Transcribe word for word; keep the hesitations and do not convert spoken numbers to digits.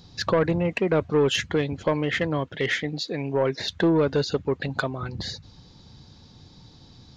This coordinated approach to information operations involves two other supporting commands.